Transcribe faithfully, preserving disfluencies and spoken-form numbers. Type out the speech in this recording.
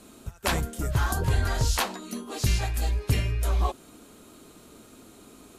Thank you. How can I show you? Wish I could get the whole